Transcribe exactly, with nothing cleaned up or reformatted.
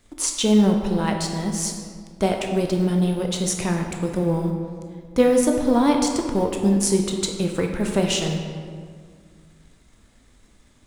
It's general politeness, that ready money which is current with all. There is a polite deportment suited to every profession.